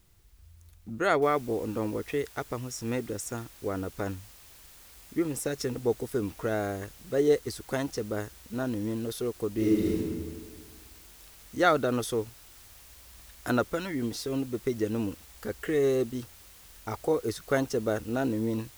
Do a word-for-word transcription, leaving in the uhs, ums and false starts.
Bere a wɔabɔ ndɔnwɔtwe apam ho sema aduasa wɔ anɔpa no, wimu nsakyere no bɔ kɔ fam koraa bɛyɛ asukwankyɛba na ne nwin no nso rekɔ do yie. Yaw da no so, anɔpa no wimuhyew no bɛpagya no mu kakraa bi akɔ asukwankyɛba na ne nwin